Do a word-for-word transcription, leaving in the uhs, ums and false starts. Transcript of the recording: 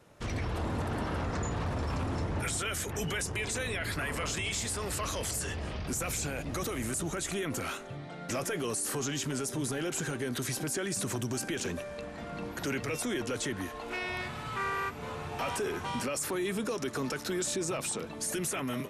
Że w ubezpieczeniach najważniejsi są fachowcy. Zawsze gotowi wysłuchać klienta. Dlatego stworzyliśmy zespół z najlepszych agentów i specjalistów od ubezpieczeń, który pracuje dla Ciebie. A Ty dla swojej wygody kontaktujesz się zawsze z tym samym